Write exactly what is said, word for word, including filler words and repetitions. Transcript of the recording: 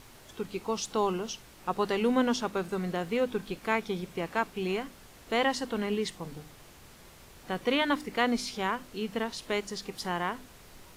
τουρκικός στόλος, αποτελούμενος από εβδομήντα δύο τουρκικά και αιγυπτιακά πλοία, πέρασε τον Ελίσπονδο. Τα τρία ναυτικά νησιά, Ύδρα, Σπέτσες και Ψαρά,